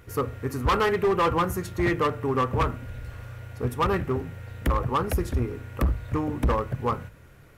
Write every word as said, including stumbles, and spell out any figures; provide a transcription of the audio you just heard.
So it is one ninety-two dot one sixty-eight dot two dot one. So it's one ninety-two dot one sixty-eight dot two dot one.